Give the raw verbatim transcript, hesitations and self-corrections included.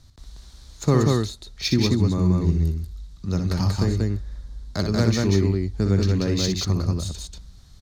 First, First she, was she was moaning, then coughing, and eventually her ventilation collapsed.